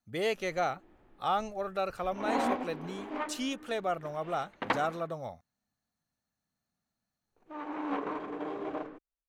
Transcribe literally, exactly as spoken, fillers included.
बे केकआ आं अर्डार खालामनाय चकलेटनि थि फ्लेभार नङाब्ला जारला दङ।